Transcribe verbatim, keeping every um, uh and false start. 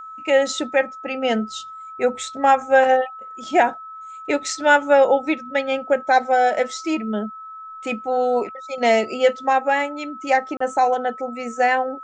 super deprimentes. Eu costumava, yeah, eu costumava ouvir de manhã enquanto estava a vestir-me. Tipo, imagina, ia tomar banho e metia aqui na sala na televisão